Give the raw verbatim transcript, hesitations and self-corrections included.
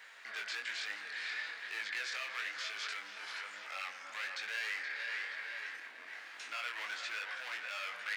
that's interesting is guest operating system. Um, right today, not everyone is to that point of